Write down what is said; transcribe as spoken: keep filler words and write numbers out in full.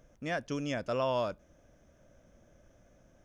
เนี่ยจูเนียร์ตลอด